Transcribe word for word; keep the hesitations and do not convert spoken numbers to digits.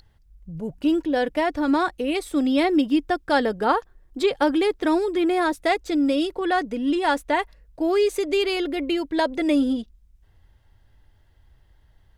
Booking क्लर्कै थमां एह् सुनियै मिगी धक्का लग्गा जे अगले त्र'ऊं दिनें आस्तै चेन्नई कोला दिल्ली आस्तै कोई सिद्धी रेलगड्डी उपलब्ध नेईं ही।